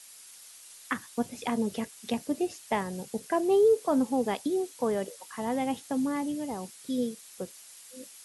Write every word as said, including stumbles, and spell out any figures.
あ、私、あの、逆、逆でした。あの、オカメインコの方がインコよりも体が一回りぐらい大きいくって。